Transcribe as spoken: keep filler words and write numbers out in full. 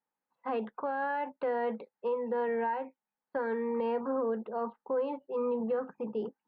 Headquartered in the Wrightson neighborhood of Queens in New York City.